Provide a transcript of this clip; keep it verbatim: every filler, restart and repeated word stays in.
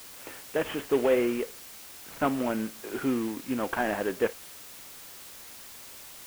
that's just the way someone who, you know, kind of had a different